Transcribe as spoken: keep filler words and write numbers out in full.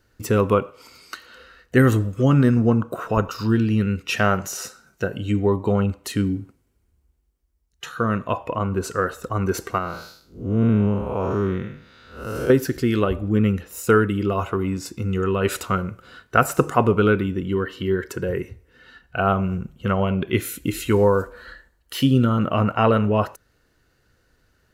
detail, but there's one in one quadrillion chance that you are going to turn up on this earth, on this planet. Basically like winning thirty lotteries in your lifetime. That's the probability that you are here today. Um, you know, and if if you're keen on, on Alan Watts,